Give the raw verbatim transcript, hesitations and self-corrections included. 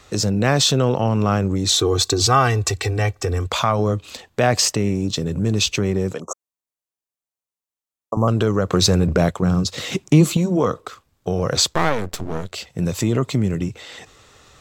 is a national online resource designed to connect and empower backstage and administrative and from underrepresented backgrounds. If you work or aspire to work in the theater community,